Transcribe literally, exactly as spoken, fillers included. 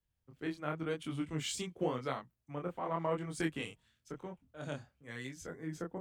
Não fez nada durante os últimos cinco anos. Ah, manda falar mal de não sei quem. Sacou? Uhum. E aí isso, isso acontece.